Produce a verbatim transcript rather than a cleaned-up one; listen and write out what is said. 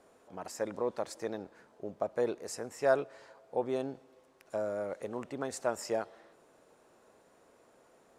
Marcel Brothers tienen un papel esencial, o bien, eh, en última instancia,